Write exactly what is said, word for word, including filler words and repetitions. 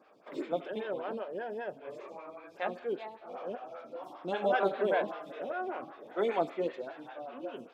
Love to hear. Why not? Yeah, yeah. Sounds good. Yeah. Yeah. No more green. Yeah. Green one's good, yeah. Mm.